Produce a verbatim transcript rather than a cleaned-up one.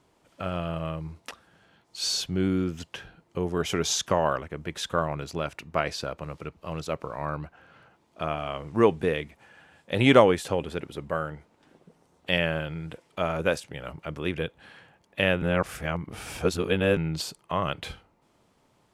um, smoothed over sort of scar, like a big scar on his left bicep, on, on his upper arm, uh, real big. And he had always told us that it was a burn. And uh, that's, you know, I believed it. And then Fazil's aunt